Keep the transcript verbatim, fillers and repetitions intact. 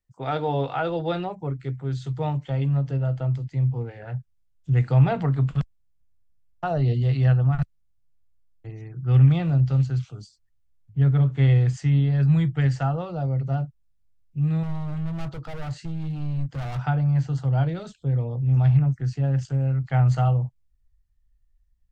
algo, algo bueno porque pues supongo que ahí no te da tanto tiempo de, de comer porque pues nada, y, y- y además eh, durmiendo, entonces pues yo creo que sí es muy pesado, la verdad. No, no me ha tocado así trabajar en esos horarios, pero me imagino que sí ha de ser cansado.